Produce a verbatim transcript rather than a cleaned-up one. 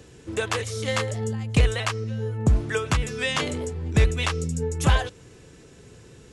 Double shit, kill it, blow me away, make me try to